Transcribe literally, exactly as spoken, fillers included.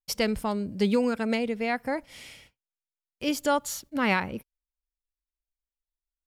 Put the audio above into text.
stem van de jongere medewerker. Is dat, nou ja, ik